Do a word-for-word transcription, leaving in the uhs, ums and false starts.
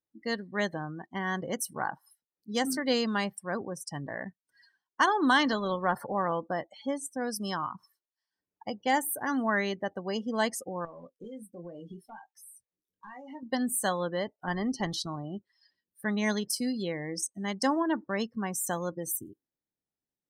good rhythm, and it's rough. Yesterday, my throat was tender. I don't mind a little rough oral, but his throws me off. I guess I'm worried that the way he likes oral is the way he fucks. I have been celibate unintentionally for nearly two years, and I don't want to break my celibacy.